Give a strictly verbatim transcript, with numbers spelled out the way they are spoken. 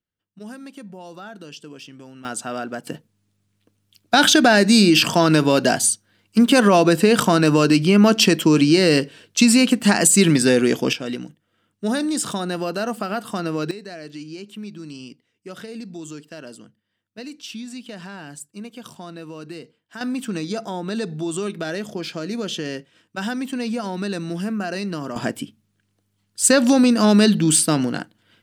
مهمه که باور داشته باشیم به اون مذهب. البته بخش بعدیش خانواده است. اینکه رابطه خانوادگی ما چطوریه چیزیه که تأثیر میذاره روی خوشحالیمون. مهم نیست خانواده رو فقط خانواده درجه یک میدونید یا خیلی بزرگتر از اون، ولی چیزی که هست اینه که خانواده هم میتونه یه عامل بزرگ برای خوشحالی باشه و هم میتونه یه عامل مهم برای ناراحتی. سومین عامل دوستامونن.